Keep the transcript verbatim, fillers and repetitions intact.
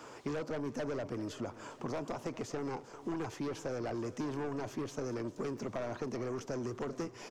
y la otra mitad de la península. Por tanto, hace que sea una, una fiesta del atletismo, una fiesta del encuentro para la gente que le gusta el deporte.